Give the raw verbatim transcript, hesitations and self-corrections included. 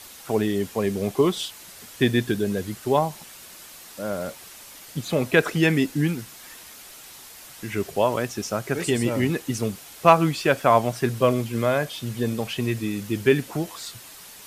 pour les, pour les Broncos. T D te donne la victoire. Euh, ils sont en quatrième et une. Je crois, ouais, c'est ça. Quatrième oui, c'est et ça. une. Ils ont pas réussi à faire avancer le ballon du match. Ils viennent d'enchaîner des, des belles courses.